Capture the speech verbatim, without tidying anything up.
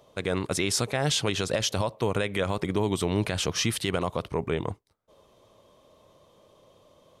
Az éjszakás, vagyis az este hattól reggel hatig dolgozó munkások shiftjében akadt probléma.